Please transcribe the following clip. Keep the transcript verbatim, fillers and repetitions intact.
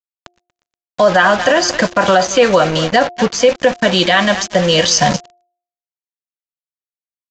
O d'altres que per la seua mida potser preferiran abstenir-se'n.